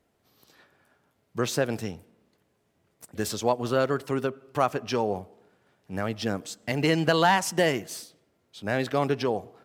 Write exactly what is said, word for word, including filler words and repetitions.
Verse seventeen. This is what was uttered through the prophet Joel. And now he jumps. And in the last days, so now he's gone to Joel.